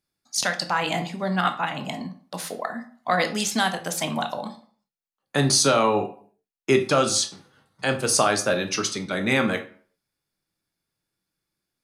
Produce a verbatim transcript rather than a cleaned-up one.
start to buy in who were not buying in before, or at least not at the same level. And so it does emphasize that interesting dynamic